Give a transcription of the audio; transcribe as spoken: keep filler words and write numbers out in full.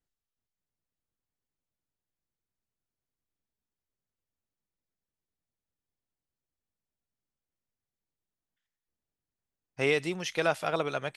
هي دي مشكلة في أغلب الأماكن